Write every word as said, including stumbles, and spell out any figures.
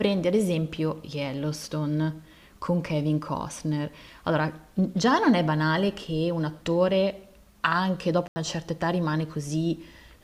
Prendi ad esempio Yellowstone con Kevin Costner. Allora, già non è banale che un attore anche dopo una certa età rimane così